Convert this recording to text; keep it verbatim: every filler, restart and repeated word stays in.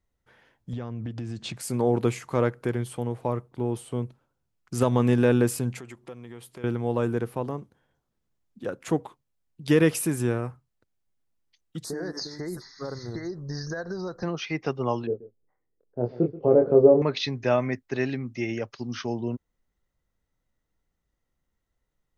Yan bir dizi çıksın, orada şu karakterin sonu farklı olsun. Zaman ilerlesin, çocuklarını gösterelim, olayları falan. Ya çok gereksiz ya. Evet, İçeriği şey zevk vermiyor. şey dizilerde zaten o şey tadını alıyor. Ya sırf para kazanmak için devam ettirelim diye yapılmış olduğunu